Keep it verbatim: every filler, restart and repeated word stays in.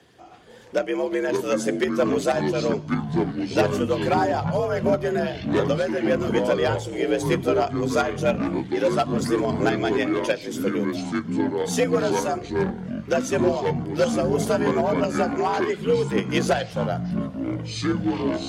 Da bi mogli nešto da se pitamo u Zaječaru, da ću do kraja ove godine da dovedem jednog italijanskog investitora u Zaječar i da zaposlimo najmanje četiristo ljudi. Siguran sam da ćemo da zaustavimo odlazak mladih ljudi iz Zaječara.